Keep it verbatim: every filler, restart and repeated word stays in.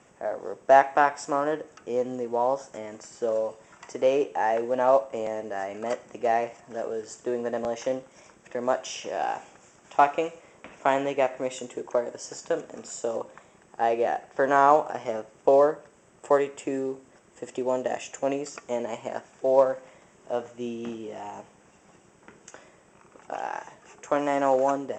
Alright, we're backbox mounted in the walls, and so today I went out and I met the guy that was doing the demolition. After much uh, talking, finally got permission to acquire the system, and so I got, for now, I have four forty-two fifty-one dash twenties, and I have four of the uh, uh, twenty-nine oh one